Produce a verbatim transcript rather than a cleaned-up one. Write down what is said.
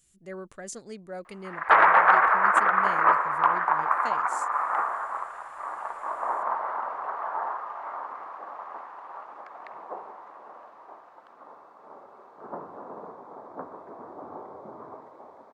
They were presently broken in upon by the appearance of May with a very bright face.